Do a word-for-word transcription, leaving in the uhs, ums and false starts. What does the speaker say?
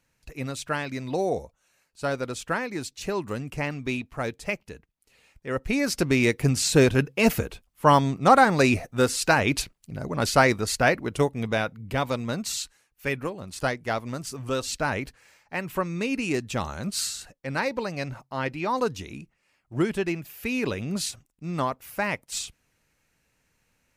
in Australian law so that Australia's children can be protected. There appears to be a concerted effort from not only the state, you know, when I say the state, we're talking about governments, federal and state governments, the state, and from media giants enabling an ideology rooted in feelings, not facts.